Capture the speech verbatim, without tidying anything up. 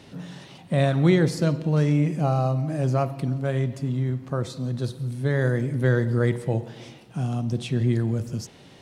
And we are simply, um, as I've conveyed to you personally, just very, very grateful um, that you're here with us.